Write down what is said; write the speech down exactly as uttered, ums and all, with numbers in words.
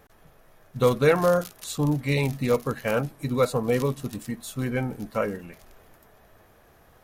Though Denmark soon gained the upper hand, it was unable to defeat Sweden entirely.